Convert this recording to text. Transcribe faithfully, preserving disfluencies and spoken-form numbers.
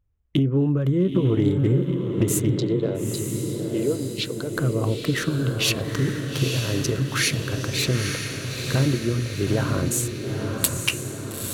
Eibumba ry'ebibooriire risigire erangi riri omu maisho g'akabaho k'eshonda ishatu k'erangi erikusha nka kashenda kandi byona biri ahansi.